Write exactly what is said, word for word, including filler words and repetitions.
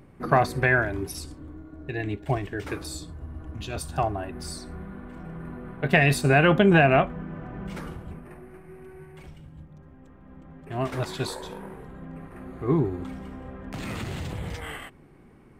cross Barons at any point, or if it's just Hell Knights. Okay, so that opened that up. You know what, let's just... Ooh.